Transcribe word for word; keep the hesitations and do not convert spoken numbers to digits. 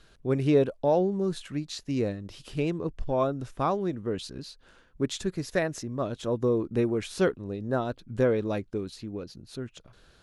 When he had almost reached the end, he came upon the following verses, which took his fancy much, although they were certainly not very like those he was in search of.